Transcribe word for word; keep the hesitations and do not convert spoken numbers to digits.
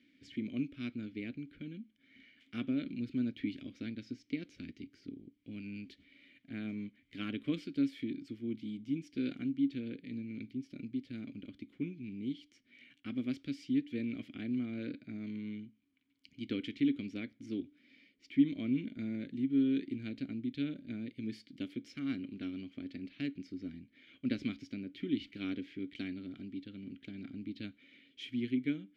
Stream-On-Partner werden können. Aber muss man natürlich auch sagen, das ist derzeitig so. Und ähm, gerade kostet das für sowohl die DiensteanbieterInnen und Diensteanbieter und auch die Kunden nichts. Aber was passiert, wenn auf einmal ähm, die Deutsche Telekom sagt, so, Stream-On, äh, liebe Inhalteanbieter, äh, ihr müsst dafür zahlen, um darin noch weiter enthalten zu sein. Und das macht es dann natürlich gerade für kleinere Anbieterinnen und kleine Anbieter schwieriger,